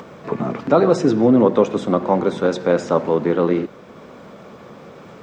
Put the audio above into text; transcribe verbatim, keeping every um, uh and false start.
po narodu. Da li vas je zbunilo to što su na kongresu S P S-a aplaudirali